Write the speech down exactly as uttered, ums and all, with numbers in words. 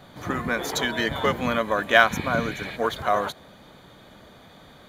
improvements to the equivalent of our gas mileage and horsepower.